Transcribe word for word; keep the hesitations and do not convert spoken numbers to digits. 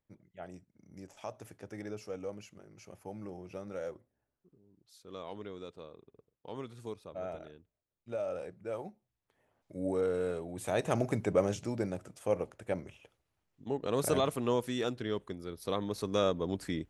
يعني يتحط في الكاتيجوري ده شويه، اللي هو مش مش مفهوم له جانرا قوي. بس لا، عمري ما بدأت عمري ما اديته فرصة عامة آه يعني. لا لا، ابدأوا. و... وساعتها ممكن تبقى مشدود انك تتفرج تكمل. ممكن انا مثلا فاهم. عارف ان هو في انتوني هوبكنز، الصراحة الممثل ده بموت فيه.